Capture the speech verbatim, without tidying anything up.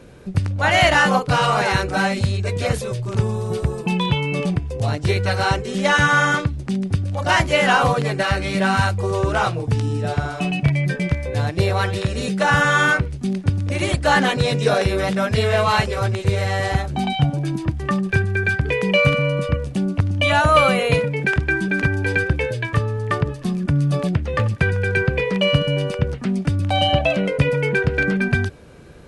Marera go kawa yangai de kesukuru Wajeta gandia Wakajera onya ndagira kura mubira Nani wandirika Dirika na nie ndio iwe ndo niwe wanyonirie Ya oe